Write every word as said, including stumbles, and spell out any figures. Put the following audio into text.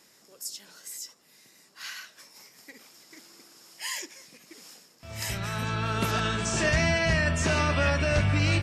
What's journalist?